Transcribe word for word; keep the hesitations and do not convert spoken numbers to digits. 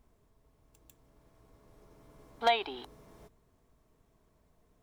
Lady.